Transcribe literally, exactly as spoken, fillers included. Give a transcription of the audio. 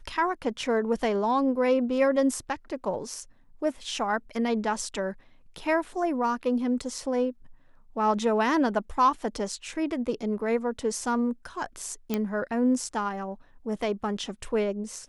caricatured with a long gray beard and spectacles, with Sharp in a duster, carefully rocking him to sleep, while Joanna the prophetess treated the engraver to some cuts in her own style with a bunch of twigs.